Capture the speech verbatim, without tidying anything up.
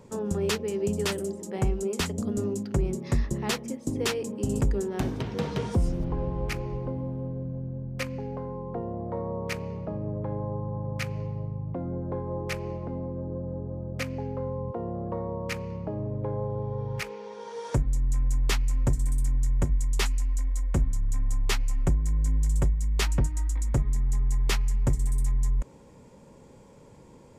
olmayı ve videolarımızı beğenmeyi sakın unutmayın. Herkese iyi günler diliyoruz.